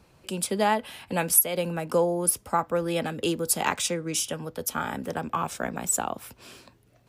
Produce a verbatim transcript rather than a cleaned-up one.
to that, and I'm setting my goals properly, and I'm able to actually reach them with the time that I'm offering myself.